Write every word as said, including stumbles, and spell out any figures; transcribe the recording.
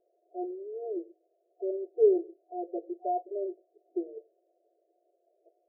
a new control at the department store.